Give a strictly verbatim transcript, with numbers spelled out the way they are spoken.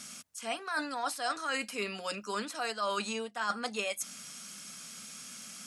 請問我想去屯門管翠路要搭乜嘢？